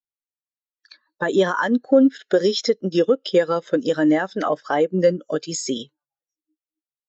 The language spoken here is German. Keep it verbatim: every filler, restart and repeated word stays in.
Bei ihrer Ankunft berichteten die Rückkehrer von ihrer nervenaufreibenden Odyssee.